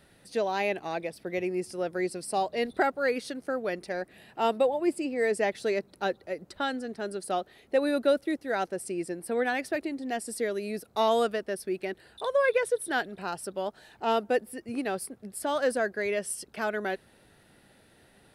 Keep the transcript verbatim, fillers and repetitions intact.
July and August, we're getting these deliveries of salt in preparation for winter. Um, but what we see here is actually a, a, a tons and tons of salt that we will go through throughout the season. So we're not expecting to necessarily use all of it this weekend, although I guess it's not impossible. Uh, but, you know, salt is our greatest countermeasure.